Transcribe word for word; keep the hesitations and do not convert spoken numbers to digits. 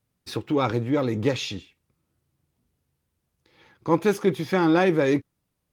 surtout à réduire les gâchis. Quand est-ce que tu fais un live avec